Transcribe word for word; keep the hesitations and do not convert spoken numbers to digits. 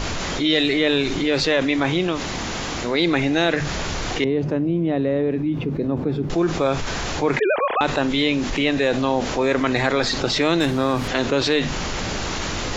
Y el, y el, y o sea, me imagino, me voy a imaginar que esta niña le debe haber dicho que no fue su culpa, porque la mamá también tiende a no poder manejar las situaciones, ¿no? Entonces